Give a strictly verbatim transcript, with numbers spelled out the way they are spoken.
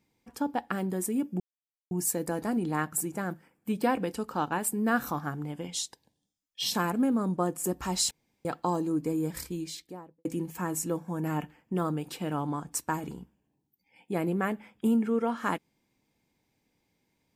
حتی به اندازه بوسه دادنی لغزیدم دیگر به تو کاغذ نخواهم نوشت. شرممان باد ز پشمی آلوده خیش گر بدین فضل و هنر نام کرامات بریم. یعنی من این رو را هر